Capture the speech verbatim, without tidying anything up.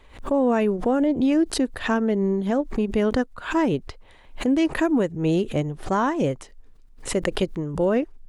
Oh, I wanted you to come and help me build a kite, and then come with me and fly it," said the kitten boy.